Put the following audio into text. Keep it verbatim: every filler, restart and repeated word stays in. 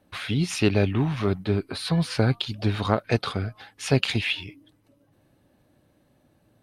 Puis c'est la louve de Sansa qui devra être sacrifiée.